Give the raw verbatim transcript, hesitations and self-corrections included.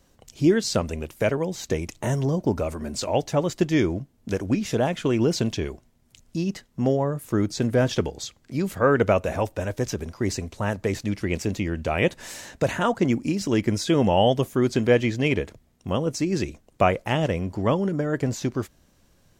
Here's something that federal, state, and local governments all tell us to do that we should actually listen to. Eat more fruits and vegetables. You've heard about the health benefits of increasing plant-based nutrients into your diet, but how can you easily consume all the fruits and veggies needed? Well, it's easy. By adding Grown American Superfoods.